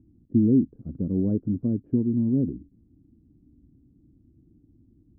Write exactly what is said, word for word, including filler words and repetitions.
Too late. I've got a wife and five children already.